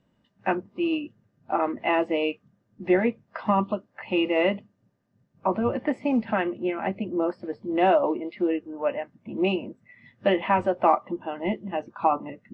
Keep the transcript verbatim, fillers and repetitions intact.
empathy um, as a very complicated, although at the same time, you know, I think most of us know intuitively what empathy means, but it has a thought component, it has a cognitive